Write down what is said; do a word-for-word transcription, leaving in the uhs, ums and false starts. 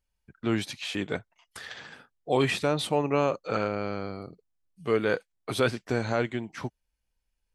Lojistik işiydi. O işten sonra eee, böyle özellikle her gün çok